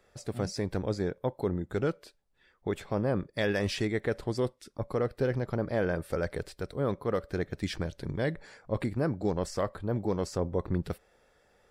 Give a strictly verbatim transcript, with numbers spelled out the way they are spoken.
Last of Us szerintem azért akkor működött, hogyha nem ellenségeket hozott a karaktereknek, hanem ellenfeleket. Tehát olyan karaktereket ismertünk meg, akik nem gonoszak, nem gonoszabbak, mint a